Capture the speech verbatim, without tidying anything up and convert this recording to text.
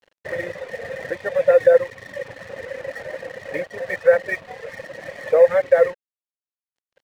విష్ణుప్రసాద్ గారు, DCP traffic Chauhan గారు,